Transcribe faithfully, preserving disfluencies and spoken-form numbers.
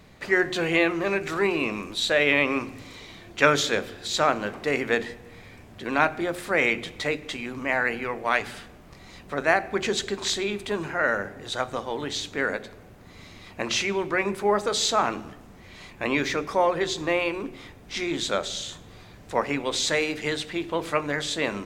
appeared to him in a dream, saying, "Joseph, son of David, do not be afraid to take to you Mary, your wife, for that which is conceived in her is of the Holy Spirit. And she will bring forth a son, and you shall call his name Jesus, for he will save his people from their sins."